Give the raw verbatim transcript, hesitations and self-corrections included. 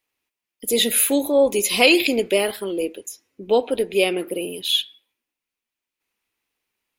It is in fûgel dy't heech yn de bergen libbet, boppe de beamgriens.